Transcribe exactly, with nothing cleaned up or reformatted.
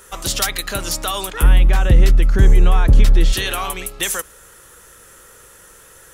The striker cause it's stolen. I ain't gotta hit the crib, you know I keep this shit on me. Different